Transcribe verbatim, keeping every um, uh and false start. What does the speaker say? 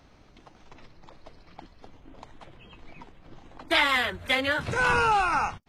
Damn, Daniel! Ah!